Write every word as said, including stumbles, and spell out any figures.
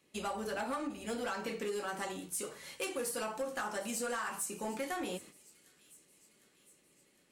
ha avuto da bambino durante il periodo natalizio, e questo l'ha portato ad isolarsi completamente